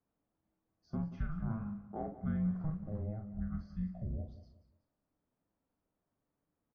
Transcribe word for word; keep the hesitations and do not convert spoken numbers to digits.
Some children all playing football in a sea forest.